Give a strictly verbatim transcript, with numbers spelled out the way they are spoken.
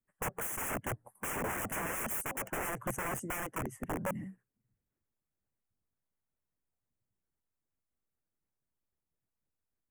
かさ増しでやれたりするよね。